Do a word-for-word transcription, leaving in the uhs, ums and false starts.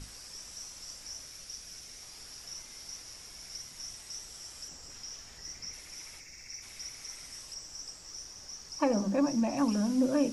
Hay là một cách mạnh mẽ hoặc lớn hơn nữa thì